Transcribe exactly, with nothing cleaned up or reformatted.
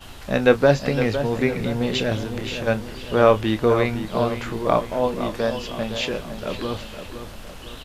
And the best thing is moving image exhibition will be going on throughout all events mentioned above.